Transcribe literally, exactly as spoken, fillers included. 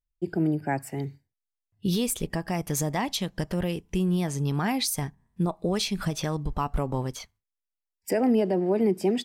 и коммуникация. Есть ли какая-то задача, которой ты не занимаешься, но очень хотела бы попробовать? В целом я довольна тем,